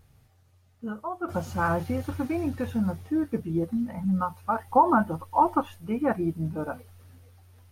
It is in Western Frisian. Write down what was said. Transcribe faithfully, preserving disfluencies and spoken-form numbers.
De otterpassaazje is in ferbining tusken natuergebieten en moat foarkomme dat otters deariden wurde.